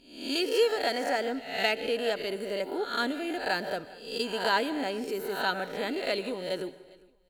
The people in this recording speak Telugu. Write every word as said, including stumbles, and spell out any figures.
నిర్జీవ కణజాలం బ్యాక్టీరియా పెరుగుదలకు అనువైన ప్రాంతం, ఇది గాయం నయం చేసే సామర్థ్యాన్ని కలిగి ఉండదు.